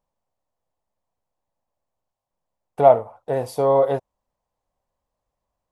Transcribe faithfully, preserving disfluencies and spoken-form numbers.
Claro, eso es